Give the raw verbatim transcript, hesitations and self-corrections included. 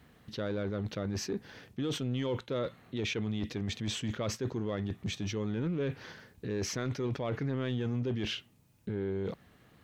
hikayelerden bir tanesi. Biliyorsun New York'ta yaşamını yitirmişti. Bir suikaste kurban gitmişti John Lennon ve e, Central Park'ın hemen yanında bir e,